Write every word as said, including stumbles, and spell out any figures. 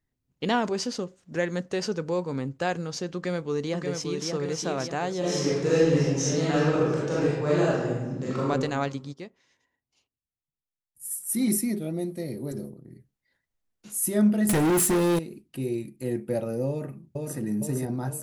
Y nada, pues eso, realmente eso te puedo comentar. No sé tú qué me ¿Tú podrías qué me decir podrías sobre esa decir batalla sobre si ustedes les enseñan algo respecto a la escuela de- del combate naval de Iquique. Sí, sí, realmente, bueno, eh, siempre se dice que el perdedor se le enseña más